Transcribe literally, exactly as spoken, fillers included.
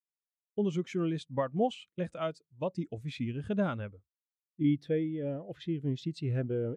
Onderzoeksjournalist Bart Mos legt uit wat die officieren gedaan hebben. Die twee uh, officieren van justitie hebben